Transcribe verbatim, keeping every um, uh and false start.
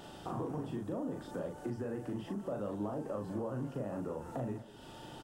But what you don't expect is that it can shoot by the light of one candle, and it